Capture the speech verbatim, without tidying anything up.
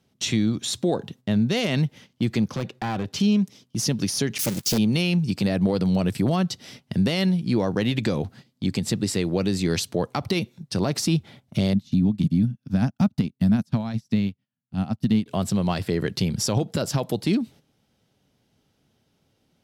to sport. And then you can click add a team. You simply search for the team name. You can add more than one if you want. And then you are ready to go. You can simply say, what is your sport update to Lexi? And she will give you that update. And that's how I stay uh, up to date on some of my favorite teams. So I hope that's helpful to you.